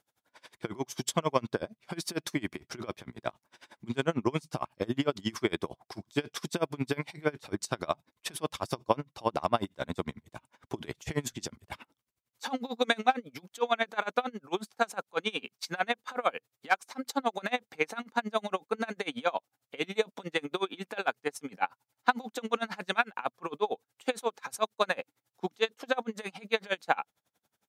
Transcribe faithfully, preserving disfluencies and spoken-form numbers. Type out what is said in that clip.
결국 수천억 원대 혈세 투입이 불가피합니다. 문제는 론스타, 엘리엇 이후에도 국제 투자 분쟁 해결 절차가 최소 다섯 건 더 남아있다는 점입니다. 보도에 최인수 기자입니다. 청구 금액만 육조 원에 달하던 론스타 사건이 지난해 팔월 약 삼천억 원의 배상 판정으로 끝난 데 이어 엘리엇 분쟁도 일단락됐습니다. 한국 정부는 하지만 앞으로도 최소 다섯 건의 국제 투자 분쟁 해결 절차,